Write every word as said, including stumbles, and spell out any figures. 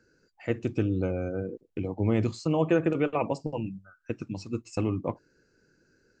حته ال- الهجوميه دي، خصوصا ان هو كده كده بيلعب اصلا حته مصيدة التسلل اكتر.